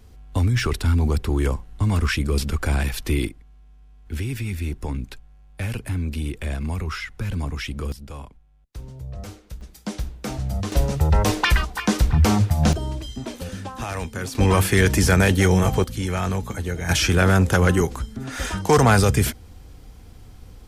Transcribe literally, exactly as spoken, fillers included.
A műsor támogatója a Marosi Gazda Kft. double-u double-u double-u pont er em gé e maros per Marosi Gazda. Három perc múlva fél tizenegy, jó napot kívánok, Agyagási Levente vagyok. Kormányzati